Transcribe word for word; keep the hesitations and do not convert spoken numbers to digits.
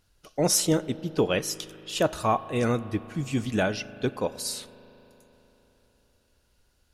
Ancien et pittoresque, Chiatra est un des plus vieux villages de Corse.